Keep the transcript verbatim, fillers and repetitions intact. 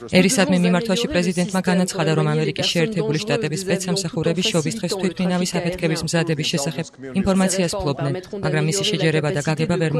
ერისადმი მიმართვაში პრეზიდენტმა განაცხადა, რომ ამერიკის შეერთებული შტატების სპეცსამსახურები შობის დღეს თვითმფრინავის აფეთქების მზადების შესახებ ინფორმაციას ფლობდნენ, მაგრამ მისი შეჯერება და გაგება ვერ